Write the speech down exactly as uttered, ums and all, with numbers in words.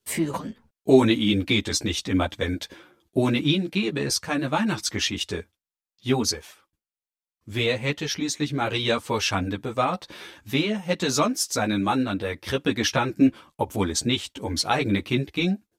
führen. Ohne ihn geht es nicht im Advent. Ohne ihn gäbe es keine Weihnachtsgeschichte. Josef. Wer hätte schließlich Maria vor Schande bewahrt? Wer hätte sonst seinen Mann an der Krippe gestanden, obwohl es nicht ums eigene Kind ging?